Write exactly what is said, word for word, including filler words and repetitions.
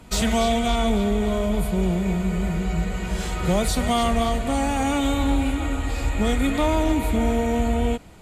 God tomorrow man when you know